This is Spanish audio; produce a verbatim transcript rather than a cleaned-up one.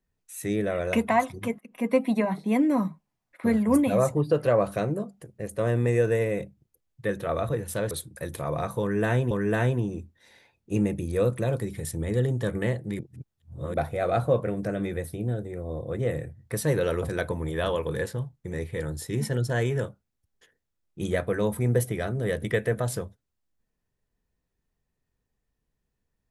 Sí, la ¿Qué verdad que tal? sí. ¿Qué, qué te pilló haciendo? Fue Pues el estaba lunes. justo trabajando, t- estaba en medio de, del trabajo, ya sabes, pues, el trabajo online, online y, y me pilló, claro, que dije, se me ha ido el internet. Digo, bajé abajo a preguntarle a mis vecinos, digo, oye, ¿qué se ha ido la luz en la comunidad o algo de eso? Y me dijeron, sí, se nos ha ido. Y ya pues luego fui investigando, ¿y a ti qué te pasó?